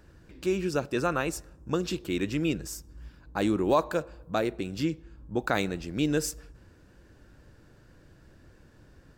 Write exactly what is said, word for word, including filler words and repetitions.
Queijos artesanais Mantiqueira de Minas, Ayuruoca, Baependi, Bocaina de Minas,